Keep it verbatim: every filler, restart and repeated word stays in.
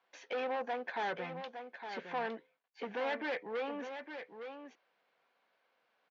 able than carbon to form elaborate rings